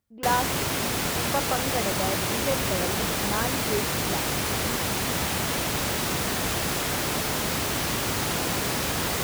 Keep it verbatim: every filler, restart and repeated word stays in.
Glass ಉಪಪಂಗಡದ ಜೀವಗಳಲ್ಲಿ ನಾಲಿಗೆ ಇಲ್ಲ.